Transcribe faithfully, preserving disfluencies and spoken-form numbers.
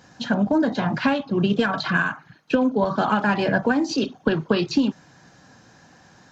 成功的展开独立调查，中国和澳大利亚的关系会不会进一步